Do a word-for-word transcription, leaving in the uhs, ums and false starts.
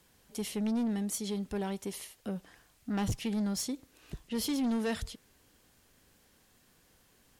féminine, même si j'ai une polarité euh, masculine aussi. Je suis une ouverture.